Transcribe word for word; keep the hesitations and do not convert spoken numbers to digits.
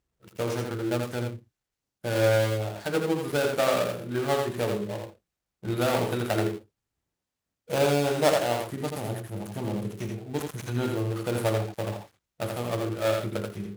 كتاب شكل اللامتن أه حاجة برضه زي بتاع ليوناردو دي كابريو اللي أنا قلت لك عليه. أه لا في مثلا على فكرة محكمة كتير، بص مش هنقدر نختلف على المقترح أفهم قبل الترتيب.